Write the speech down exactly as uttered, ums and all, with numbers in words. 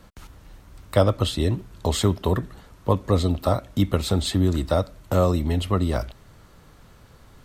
Cada pacient, al seu torn, pot presentar hipersensibilitat a aliments variats.